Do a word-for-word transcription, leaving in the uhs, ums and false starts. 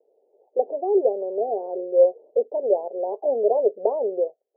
La tovaglia non è aglio e tagliarla è un grave sbaglio.